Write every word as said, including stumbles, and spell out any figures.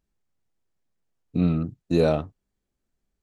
Mm, yeah.